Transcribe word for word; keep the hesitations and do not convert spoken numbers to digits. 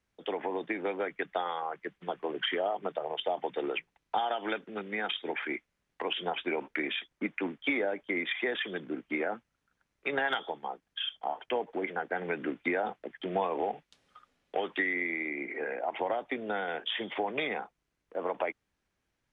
τροφοδοτεί βέβαια και, τα, και την ακροδεξιά με τα γνωστά αποτελέσματα. Άρα βλέπουμε μια στροφή προς την αυστηροποίηση. Η Τουρκία και η σχέση με την Τουρκία είναι ένα κομμάτι. Αυτό που έχει να κάνει με την Τουρκία, εκτιμώ εγώ, ότι αφορά την συμφωνία Ευρωπαϊκής